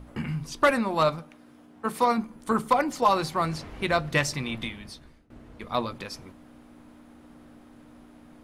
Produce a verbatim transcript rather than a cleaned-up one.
Spreading the love. For fun, for fun, flawless runs, hit up Destiny dudes. Yo, I love Destiny.